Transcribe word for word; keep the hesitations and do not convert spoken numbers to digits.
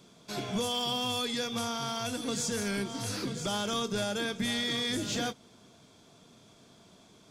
وای من حسین برادر بیشم